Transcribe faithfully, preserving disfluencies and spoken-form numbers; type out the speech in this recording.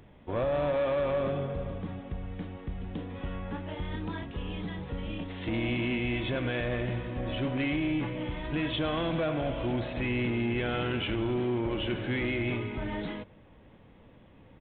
Si jamais j'oublie les jambes à mon cou, si un jour je fuis